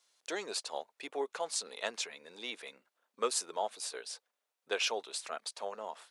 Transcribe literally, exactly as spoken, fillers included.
During this talk, people were constantly entering and leaving, most of them officers, their shoulder straps torn off.